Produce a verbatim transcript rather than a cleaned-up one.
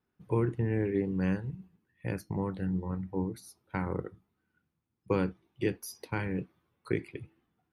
Ordinary man has more than one horse power, but gets tired quickly.